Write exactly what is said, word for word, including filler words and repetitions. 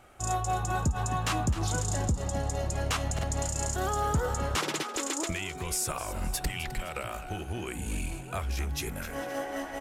Mego Sound, Tilcara, Jujuy, Argentina.